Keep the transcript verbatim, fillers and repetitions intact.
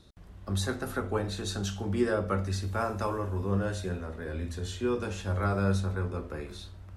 Amb certa freqüència se'ns convida a participar en taules rodones i en la realització de xerrades arreu del país.